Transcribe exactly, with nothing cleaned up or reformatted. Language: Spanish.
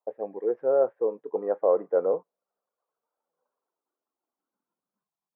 Las hamburguesas son tu comida favorita, ¿no?